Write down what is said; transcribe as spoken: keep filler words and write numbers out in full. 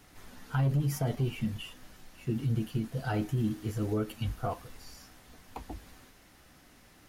I D citations should indicate the I D is a work in progress.